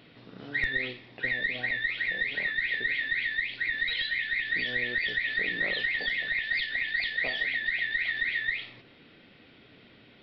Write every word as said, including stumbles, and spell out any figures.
I really don't like to want to maybe just another form.